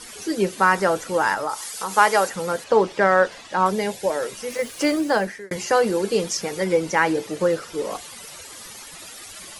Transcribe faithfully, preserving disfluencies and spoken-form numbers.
自己发酵出来了，然后发酵成了豆汁儿。然后那会儿其实真的是稍有点钱的人家也不会喝。